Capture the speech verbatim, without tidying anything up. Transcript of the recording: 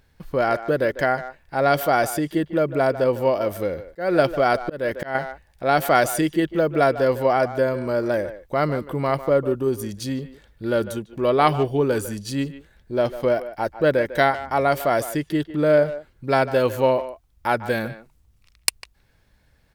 ƒe akpe ɖeka alafa asiekɛ kple blaade-vɔ-eve. Ke le ƒe akpe ɖeka alafa asiekɛ kple blaade-vɔ-ade me le Kwame Nkrumah ƒe ɖoɖo zi dzi le dukplɔla xoxo le zi dzi le ƒe akpe ɖeka alafa asiekɛ kple blaade-vɔ-ade.